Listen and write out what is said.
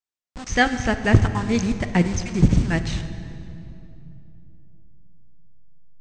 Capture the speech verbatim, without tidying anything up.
conserve sa place en élite à l'issue des six matchs.